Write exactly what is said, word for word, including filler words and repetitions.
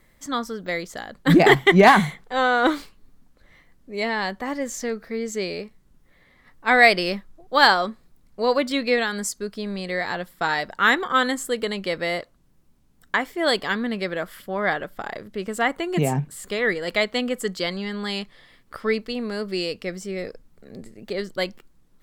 And also very sad. Yeah, yeah. uh, yeah, that is so crazy. Alrighty. Well, what would you give it on the spooky meter out of five? I'm honestly going to give it, I feel like I'm going to give it a four out of five because I think it's yeah. scary. Like, I think it's a genuinely creepy movie. It gives you, it gives, like,